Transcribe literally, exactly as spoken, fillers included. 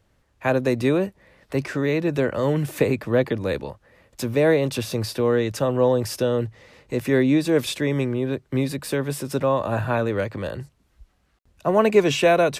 How did they do it? They created their own fake record label. It's a very interesting story. It's on Rolling Stone. If you're a user of streaming music, music services at all, I highly recommend. I want to give a shout out to